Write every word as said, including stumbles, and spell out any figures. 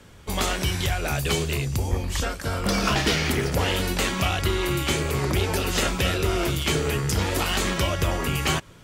Man, gyal a do the boom shakala. And then you wind them body, you wriggle your belly, you tip and go down in a